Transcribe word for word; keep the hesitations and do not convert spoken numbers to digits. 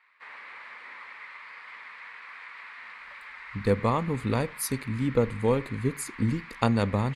Der Bahnhof Leipzig-Liebertwolkwitz liegt an der Bahnstrecke